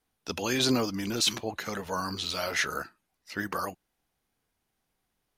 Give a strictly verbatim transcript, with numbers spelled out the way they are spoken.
The blazon of the municipal coat of arms is azure, three barrel.